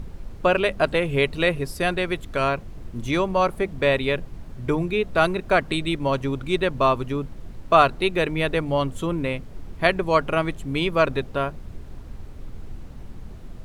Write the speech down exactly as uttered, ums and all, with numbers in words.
ਉੱਪਰਲੇ ਅਤੇ ਹੇਠਲੇ ਹਿੱਸਿਆਂ ਦੇ ਵਿਚਕਾਰ ਜਿਓਮੌਰਫਿਕ ਬੈਰੀਅਰ ਡੂੰਘੀ ਤੰਗ ਘਾਟੀ ਦੀ ਮੌਜੂਦਗੀ ਦੇ ਬਾਵਜੂਦ ਭਾਰਤੀ ਗਰਮੀਆਂ ਦੇ ਮੌਨਸੂਨ ਨੇ ਹੈੱਡਵਾਟਰਾਂ ਵਿੱਚ ਮੀਂਹ ਵਰ ਦਿੱਤਾ।